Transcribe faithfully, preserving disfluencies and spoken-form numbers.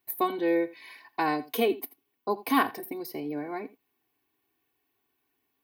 founder, uh, Kate, oh, Kat, I think we're saying you're right.